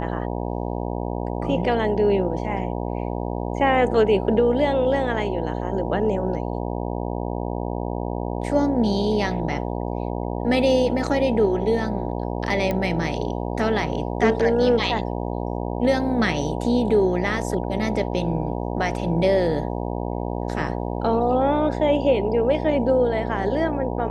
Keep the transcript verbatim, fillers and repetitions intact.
นะคะที่กำลังดูอยู่ใช่ใช่ปกติคุณดูเรื่องเรื่องอะไรอยู่ล่ะคะหรือว่าแนวไหนช่วงนี้ยังแบบไม่ได้ไม่ค่อยได้ดูเรื่องอะไรใหม่ๆเท่าไหร่ถ้าตอนนี้ใหม่เรื่องใหม่ที่ดูล่าสุดก็น่าจะเป็น Bartender ค่ะอ๋อเคยเห็นอยู่ไม่เคยดูเลยค่ะเรื่องมันประ